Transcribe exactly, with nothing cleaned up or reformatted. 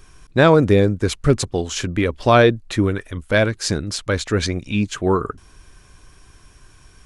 Now and then, this principle should be applied to an emphatic sentence by stressing each word.